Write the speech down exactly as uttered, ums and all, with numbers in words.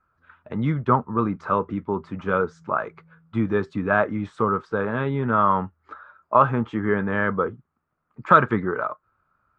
And you don't really tell people to just like do this, do that. You sort of say, eh, you know, I'll hint you here and there, but try to figure it out.